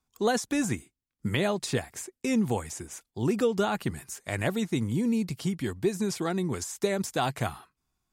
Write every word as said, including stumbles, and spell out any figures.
less busy. Mail checks, invoices, legal documents, and everything you need to keep your business running with Stamps dot com.